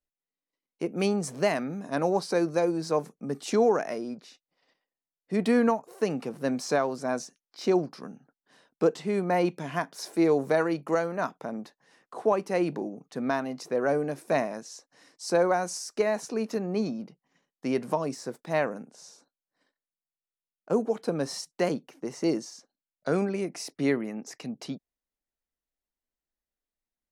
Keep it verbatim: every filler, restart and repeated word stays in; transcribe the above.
It means them, and also those of maturer age, who do not think of themselves as children, but who may perhaps feel very grown up and quite able to manage their own affairs, so as scarcely to need the advice of parents. Oh, what a mistake this is! Only experience can teach